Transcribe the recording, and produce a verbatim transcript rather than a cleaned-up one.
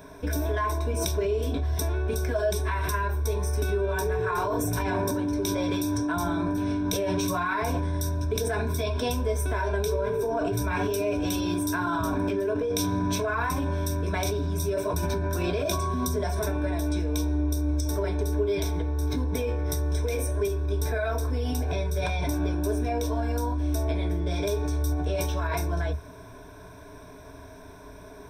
Flat twist suede because I have things to do around the house. I am going to let it um, air dry because I'm thinking the style I'm going for, if my hair is um, a little bit dry, it might be easier for me to braid it. So that's what I'm gonna do. I'm going to put it in the two big twists with the curl cream and then the rosemary oil and then let it air dry while I